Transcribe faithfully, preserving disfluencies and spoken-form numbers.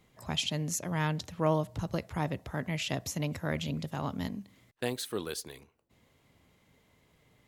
questions around the role of public-private partnerships in encouraging development. Thanks for listening.